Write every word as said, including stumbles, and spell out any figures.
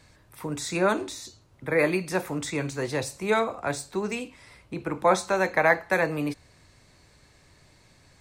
Funcions: realitza funcions de gestió, estudi i proposta de caràcter administratiu.